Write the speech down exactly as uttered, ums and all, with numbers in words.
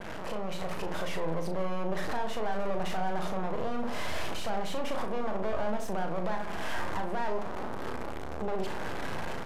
כן יש תפקיד חשוב. אז במחקר שלנו למשל אנחנו מראים שאנשים שחווים הרבה עומס בעבודה, אבל